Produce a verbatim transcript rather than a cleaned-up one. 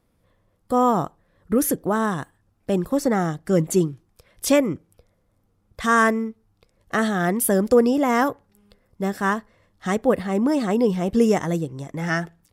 ก็รู้สึกว่าเป็นโฆษณาเกินจริงเช่นทานอาหารเสริมตัวนี้แล้วนะคะหายปวดหายเมื่อยหายเหนื่อยหายเพลียอะไรอย่างเงี้ยนะคะ